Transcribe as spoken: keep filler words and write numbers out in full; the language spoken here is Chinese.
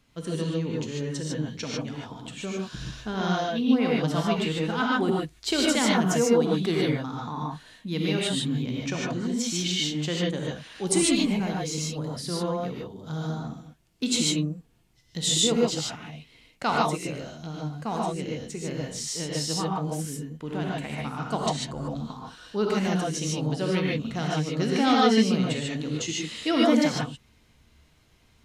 这个东西我觉得真的很重要哈，就是说，呃，因为我们常会觉得啊，我就这样，只有我一个人嘛，啊，也没有什么严重。可是其实真的，我最近也看到一个新闻，说有呃一群十六个小孩告这个呃告这个这个呃石化公司不断的开发告成功哈。我有看到这个新闻，我不知道瑞瑞你们看到新闻，可是看到这个新闻我觉得很有趣，因为我们在讲。